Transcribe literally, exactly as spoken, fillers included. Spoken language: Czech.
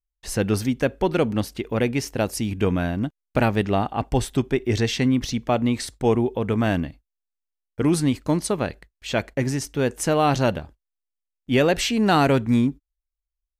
se dozvíte podrobnosti o registracích domén, pravidla a postupy i řešení případných sporů o domény. Různých koncovek však existuje celá řada. Je lepší národní